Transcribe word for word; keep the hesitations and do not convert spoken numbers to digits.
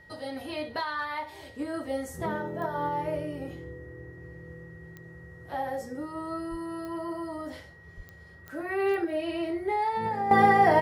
You've been hit by, you've been stopped by a smooth criminal.